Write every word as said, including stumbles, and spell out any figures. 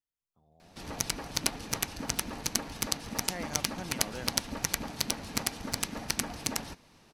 อ๋อใช่ครับข้าวเหนียวด้วยครับ